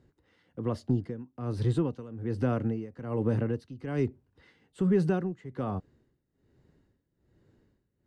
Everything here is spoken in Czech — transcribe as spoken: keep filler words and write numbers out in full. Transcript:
Vlastníkem a zřizovatelem hvězdárny je Královéhradecký kraj. Co hvězdárnu čeká?